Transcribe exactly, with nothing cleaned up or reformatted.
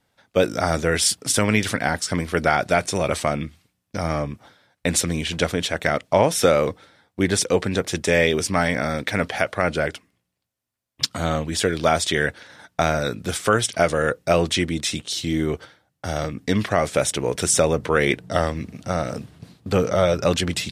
But uh, there's so many different acts coming for that. That's a lot of fun, um, and something you should definitely check out. Also, we just opened up today. It was my uh, kind of pet project. Uh, we started last year. Uh, the first ever L G B T Q um, improv festival to celebrate um, uh, the uh, L G B T